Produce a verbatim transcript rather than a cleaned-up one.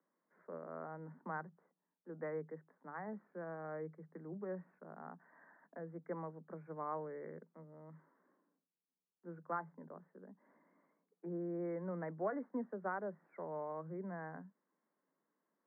на смерть людей, яких ти знаєш, яких ти любиш, з якими ви проживали дуже класні досвіди. І, ну, найболісніше зараз, що гине